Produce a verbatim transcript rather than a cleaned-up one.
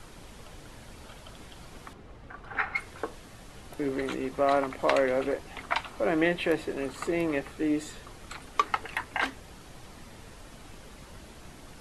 Moving the bottom part of it. What I'm interested in is seeing if these